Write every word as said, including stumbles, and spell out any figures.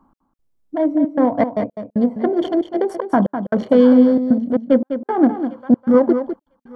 Mas então, é, é isso que me deixou interessada. Eu achei, achei bacana. Um jogo